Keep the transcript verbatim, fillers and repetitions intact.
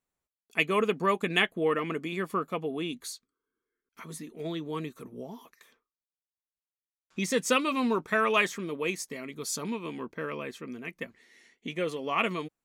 I go to the broken neck ward. I'm going to be here for a couple weeks. I was the only one who could walk. He said some of them were paralyzed from the waist down. He goes, some of them were paralyzed from the neck down. He goes, a lot of them